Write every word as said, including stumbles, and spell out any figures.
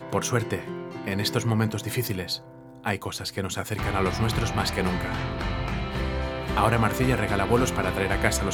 Por suerte, en estos momentos difíciles, hay cosas que nos acercan a los nuestros más que nunca. Ahora Marcilla regala vuelos para traer a casa a los